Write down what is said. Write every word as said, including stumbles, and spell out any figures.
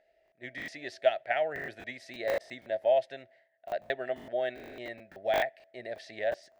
New D C is Scott Power. Here's the D C at Stephen F. Austin. Uh, they were number one in the W A C in F C S